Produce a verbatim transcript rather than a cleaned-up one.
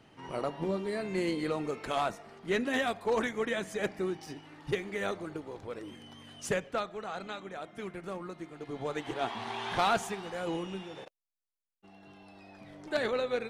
படப்புவங்கயா நீங்களும் உங்க காசு என்னையா கோடி கோடியா சேர்த்து வச்சு எங்கயா கொண்டு போக போறீங்க? செத்தா கூட அருணாக்குடி அத்து விட்டுட்டு தான் உள்ளத்துக்கு கொண்டு போய் போதைக்கிறான். காசு கிடையாது, ஒண்ணும் கிடையாது. இந்த இவ்வளவு பேர்